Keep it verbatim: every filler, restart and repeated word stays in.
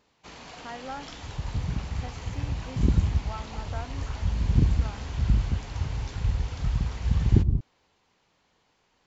Kailash, Kashi Viswanathan and Mithra.